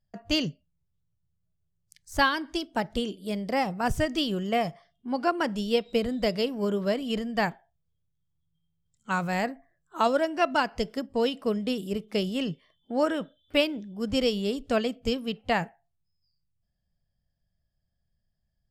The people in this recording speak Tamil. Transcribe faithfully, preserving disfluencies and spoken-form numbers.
சாந்தி பட்டேல் என்ற வசதியுள்ள முகமதிய பெருந்தகை ஒருவர் இருந்தார். அவர் அவுரங்காபாத்துக்கு போய்க் கொண்டு இருக்கையில் ஒரு பெண் குதிரையை தொலைத்து விட்டார்.